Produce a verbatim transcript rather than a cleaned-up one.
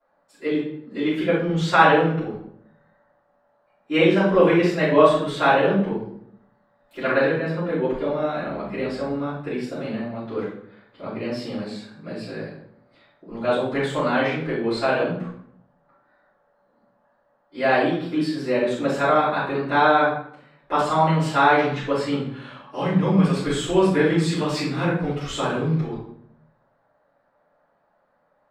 ele, ele fica com um sarampo. E aí eles aproveitam esse negócio do sarampo, que na verdade a criança não pegou, porque é uma, uma criança é uma atriz também, né? Um ator, que é uma criancinha, mas, mas é, no caso o personagem pegou sarampo. E aí o que eles fizeram? Eles começaram a, a tentar passar uma mensagem, tipo assim, ai não, mas as pessoas devem se vacinar contra o sarampo.